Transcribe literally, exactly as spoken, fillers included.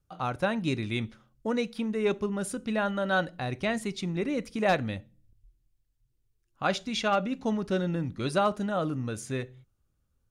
artan gerilim on Ekim'de yapılması planlanan erken seçimleri etkiler mi? Haçlı Şabi komutanının gözaltına alınması